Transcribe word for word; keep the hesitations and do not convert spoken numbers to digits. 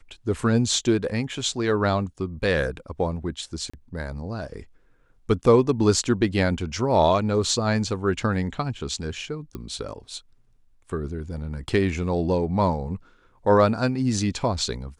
The friends stood anxiously around the bed upon which the sick man lay. But though the blister began to draw, no signs of returning consciousness showed themselves, further than an occasional low moan or an uneasy tossing of